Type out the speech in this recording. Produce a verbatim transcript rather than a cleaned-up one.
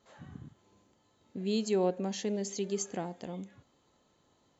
видео от машины с регистратором